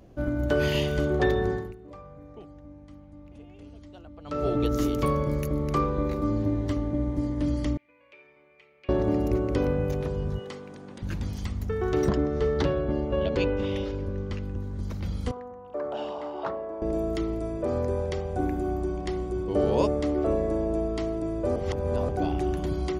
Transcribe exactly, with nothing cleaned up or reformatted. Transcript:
Nagdala pa ng pugat dito. Lamig. Oh. Tama.